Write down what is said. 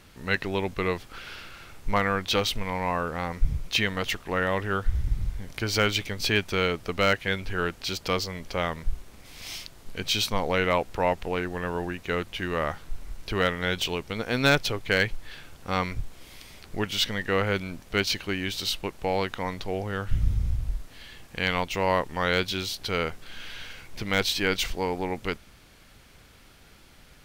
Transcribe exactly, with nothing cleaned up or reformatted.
make a little bit of minor adjustment on our um, geometric layout here, because as you can see at the the back end here, it just doesn't um, it's just not laid out properly whenever we go to uh, to add an edge loop, and, and that's okay. Um, we're just going to go ahead and basically use the split polygon tool here, and I'll draw out my edges to to match the edge flow a little bit.